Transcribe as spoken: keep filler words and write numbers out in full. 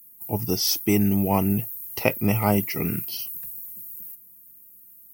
of the spin one technihydrons.